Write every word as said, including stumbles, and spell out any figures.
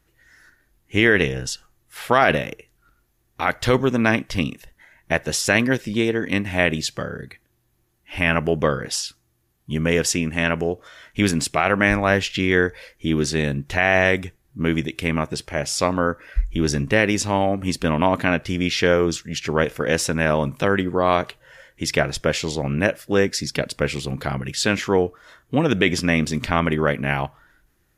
Here it is. Friday, October the nineteenth, at the Sanger Theater in Hattiesburg. Hannibal Buress. You may have seen Hannibal. He was in Spider-Man last year. He was in Tag, movie that came out this past summer. He was in Daddy's Home. He's been on all kind of T V shows. Used to write for S N L and thirty Rock. He's got specials on Netflix. He's got specials on Comedy Central. One of the biggest names in comedy right now.